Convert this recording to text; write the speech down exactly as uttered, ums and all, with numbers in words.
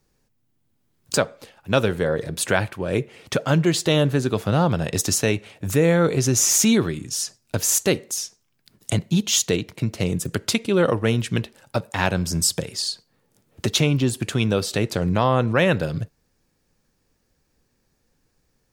So, another very abstract way to understand physical phenomena is to say there is a series of states, and each state contains a particular arrangement of atoms in space. The changes between those states are non-random,